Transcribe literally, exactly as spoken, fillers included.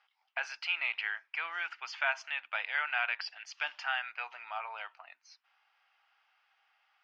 As a teenager, Gilruth was fascinated by aeronautics and spent time building model airplanes.